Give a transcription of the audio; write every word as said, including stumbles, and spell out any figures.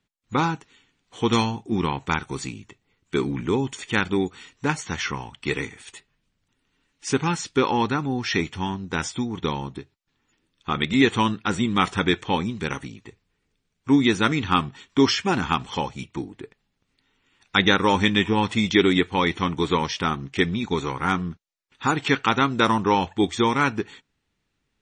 بعد خدا او را برگزید، به او لطف کرد و دستش را گرفت. سپس به آدم و شیطان دستور داد: همگیتان از این مرتبه پایین بروید. روی زمین هم دشمن هم خواهید بود. اگر راه نجاتی جلوی پایتان گذاشتم که می‌گذارم، هر که قدم در آن راه بگذارد